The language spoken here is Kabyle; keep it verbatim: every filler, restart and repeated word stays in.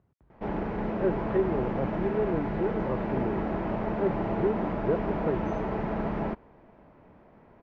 As-teniḍ ɣef yiman-nsen ɣef tmurt, ad ddun sdat uxayel.